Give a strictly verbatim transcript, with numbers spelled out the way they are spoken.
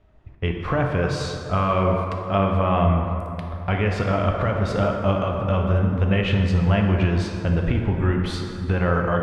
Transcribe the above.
a preface of, of um, I guess, a, a preface of, of, of the, the nations and languages and the people groups that are, are